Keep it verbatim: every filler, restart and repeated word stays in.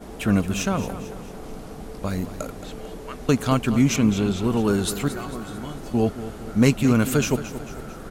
Turn of the shuttle. By uh, contributions as little as three dollars a month will make you an official